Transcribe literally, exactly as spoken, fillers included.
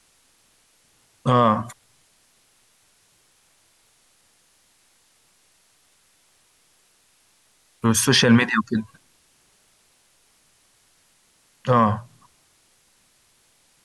اه. والسوشيال ميديا وكده. اه.